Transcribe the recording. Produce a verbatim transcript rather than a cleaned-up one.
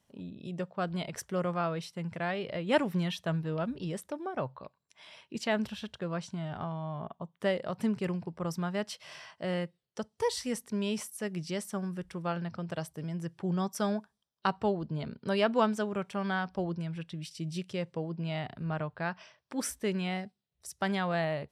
i, i dokładnie eksplorowałeś ten kraj. Ja również tam byłam i jest to Maroko. I chciałam troszeczkę właśnie o, o, te, o tym kierunku porozmawiać. To też jest miejsce, gdzie są wyczuwalne kontrasty między północą a południem. No ja byłam zauroczona południem, rzeczywiście dzikie południe Maroka, pustynie, wspaniałe